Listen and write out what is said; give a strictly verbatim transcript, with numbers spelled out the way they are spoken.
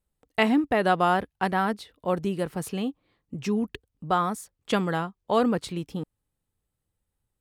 اہم پیداوار اناج اور دیگر فصلیں، جوٹ، بانس، چمڑا اور مچھلی تھیں۔